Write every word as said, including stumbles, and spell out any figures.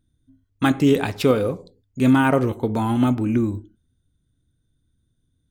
ma tye acoyo gimaro ruko bongo ma bulu.